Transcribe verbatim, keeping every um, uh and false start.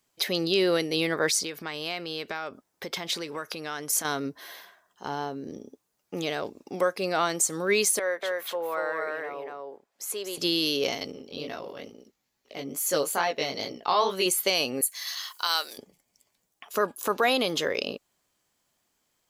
between you and the University of Miami about potentially working on some, um, you know, working on some research for, for you, know, you know, C B D and, you know, and, and psilocybin and all of these things um, for, for brain injury.